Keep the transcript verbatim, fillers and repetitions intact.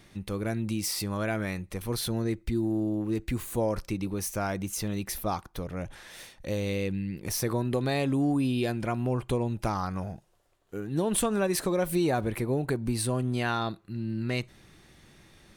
grandissimo, veramente, forse uno dei più, dei più forti di questa edizione di X Factor, e secondo me lui andrà molto lontano, non so nella discografia, perché comunque bisogna mettere